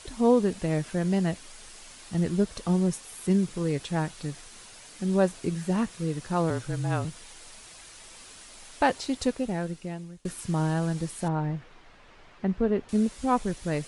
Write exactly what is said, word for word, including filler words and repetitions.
to hold it there for a minute, and it looked almost sinfully attractive, and was exactly the colour of her mouth. But she took it out again with a smile and a sigh, and put it in the proper place